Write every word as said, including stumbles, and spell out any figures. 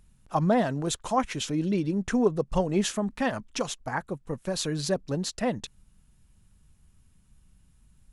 A man was cautiously leading two of the ponies from camp just back of Professor Zeppelin's tent.